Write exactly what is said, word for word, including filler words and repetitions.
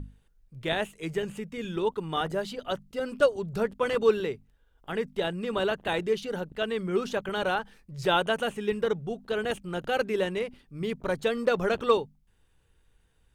Gas एजन्सीतील लोक माझ्याशी अत्यंत उद्धटपणे बोलले आणि त्यांनी मला कायदेशीर हक्काने मिळू शकणारा जादाचा सिलिंडर बुक करण्यास नकार दिल्याने मी प्रचंड भडकलो.